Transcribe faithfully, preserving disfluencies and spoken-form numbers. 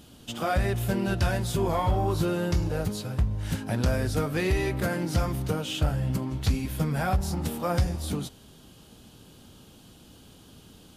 Streit findet ein Zuhause in der Zeit. Ein leiser Weg, ein sanfter Schein, um tief im Herzen frei zu sein.